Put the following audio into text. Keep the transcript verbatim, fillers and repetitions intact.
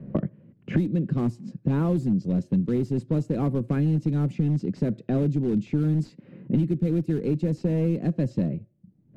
Treatment costs thousands less than braces, plus they offer financing options, accept eligible insurance, and you could pay with your H S A, F S A.